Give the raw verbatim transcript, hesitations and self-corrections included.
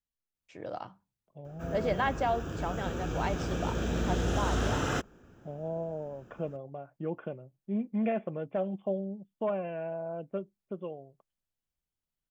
只了。而且辣椒小鸟应该不爱吃吧？它是辣椒。哦，可能吧，有可能，应应该什么姜葱蒜啊，这这种